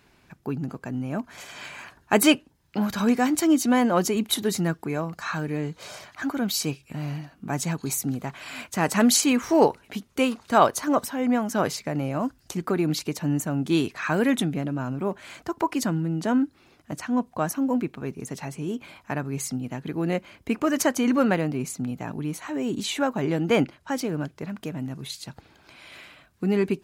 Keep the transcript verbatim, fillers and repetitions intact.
받고 있는 것 같네요. 아직 뭐 더위가 한창이지만 어제 입추도 지났고요. 가을을 한 걸음씩 에, 맞이하고 있습니다. 자, 잠시 후 빅데이터 창업 설명서 시간에요. 길거리 음식의 전성기 가을을 준비하는 마음으로 떡볶이 전문점 창업과 성공 비법에 대해서 자세히 알아보겠습니다. 그리고 오늘 빅보드 차트 일 분 마련되어 있습니다. 우리 사회의 이슈와 관련된 화제 음악들 함께 만나보시죠. 오늘 빅